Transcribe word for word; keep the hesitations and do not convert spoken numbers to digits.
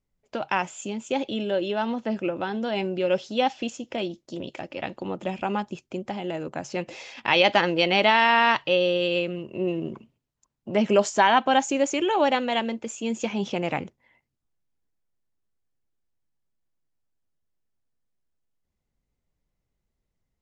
to- a ciencias y lo íbamos desglobando en biología, física y química, que eran como tres ramas distintas en la educación. ¿Allá también era eh, mm, desglosada, por así decirlo, o eran meramente ciencias en general?